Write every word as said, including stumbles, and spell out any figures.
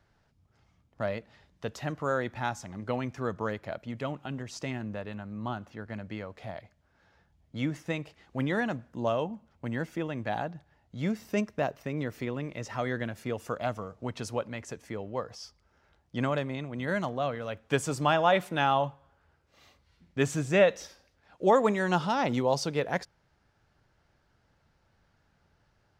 right? The temporary passing, I'm going through a breakup. You don't understand that in a month you're going to be okay. You think, when you're in a low, when you're feeling bad, you think that thing you're feeling is how you're going to feel forever, which is what makes it feel worse. You know what I mean? When you're in a low, you're like, this is my life now. This is it. Or when you're in a high, you also get extra.